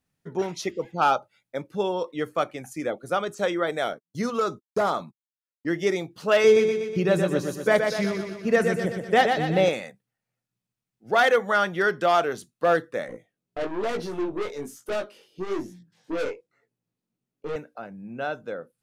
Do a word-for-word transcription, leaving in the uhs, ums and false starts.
Boom chicka pop and pull your fucking seat up. Because I'm going to tell you right now, you look dumb. You're getting played. He doesn't, he doesn't respect, respect you. you. He doesn't he care. That, that man, right around your daughter's birthday, allegedly went and stuck his dick in another